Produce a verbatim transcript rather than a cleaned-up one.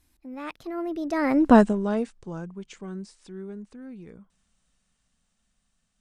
And that can only be done by the lifeblood which runs through and through you.